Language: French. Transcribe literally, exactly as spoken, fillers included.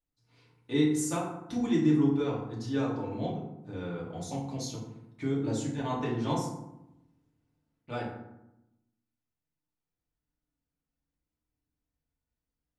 Et ça, tous les développeurs d'I A dans le monde euh, en sont conscients que la superintelligence, ouais,